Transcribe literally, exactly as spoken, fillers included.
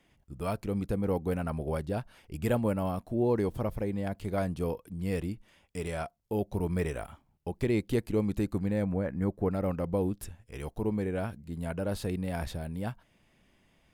Thutha wa kilomita mĩrongo ĩna na mũgwanja, ingĩra mwena waku ũrĩo barabara-inĩ ya Kĩganjo Nyeri ĩrĩa ũkũrũmĩrĩra. Ũkĩrĩkia kilomita ikũmi na ĩmwe nĩ ũkuona roundabout ĩrĩa ũkũrũmĩrĩra nginya ndaraca-inĩ ya Chania.